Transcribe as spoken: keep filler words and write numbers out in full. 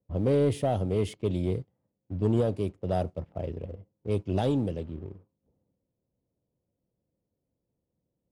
हमेशा हमेश के लिए दुनिया के इक़्तिदार पर फायद रहे, एक लाइन में लगी हुई।